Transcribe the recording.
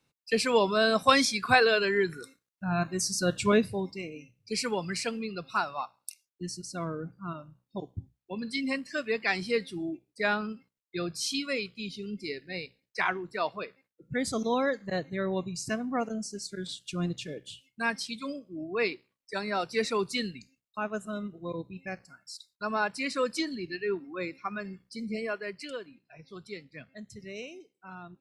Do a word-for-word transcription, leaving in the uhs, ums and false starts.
这是我们欢喜快乐的日子。Uh, this is a joyful day. 这是我们生命的盼望。This is our um, hope. 我们今天特别感谢主，将有七位弟兄姐妹加入教会。Praise the Lord that there will be seven brothers and sisters join the church. 那其中五位将要接受浸礼。Five of them will be baptized. 那么接受浸礼的这五位，他们今天要在这里来做见证。And today, um,